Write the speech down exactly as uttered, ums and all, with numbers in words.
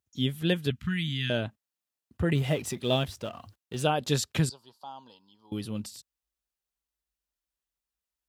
you've lived a pretty, uh, pretty hectic lifestyle. Is that just because of your family and you've always wanted to?